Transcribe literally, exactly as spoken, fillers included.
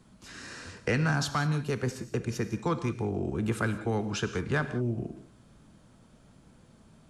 Ένα σπάνιο και επιθετικό τύπου εγκεφαλικό όγκου σε παιδιά που